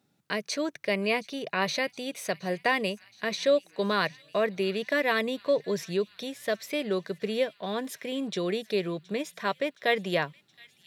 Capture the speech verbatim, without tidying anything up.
अछूत कन्या की आशातीत सफलता ने अशोक कुमार और देविका रानी को उस युग की सबसे लोकप्रिय ऑन स्क्रीन जोड़ी के रूप में स्थापित कर दिया।